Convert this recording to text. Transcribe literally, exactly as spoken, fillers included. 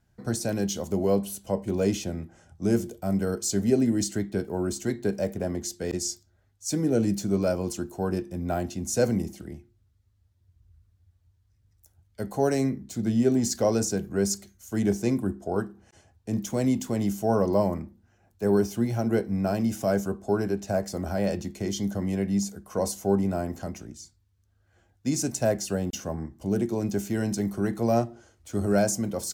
percentage of the world's population lived under severely restricted or restricted academic space, similarly to the levels recorded in nineteen seventy-three. According to the yearly Scholars at Risk Free to Think report, in twenty twenty-four alone, there were three hundred ninety-five reported attacks on higher education communities across forty-nine countries. These attacks range from political interference in curricula to harassment of